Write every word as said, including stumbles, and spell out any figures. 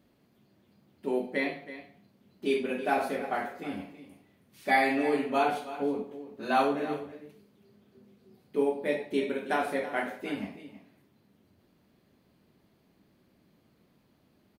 तोपें तीव्रता से फटते हैं। कैनोज बर्स्ट फॉर लाउडली, तोपें तीव्रता से फटते हैं।